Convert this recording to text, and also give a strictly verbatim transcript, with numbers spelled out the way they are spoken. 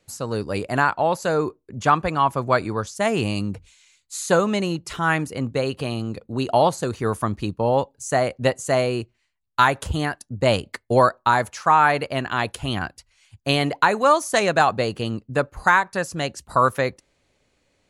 Absolutely. And I also, jumping off of what you were saying, so many times in baking, we also hear from people say that say, I can't bake, or I've tried and I can't. And I will say about baking, the practice makes perfect.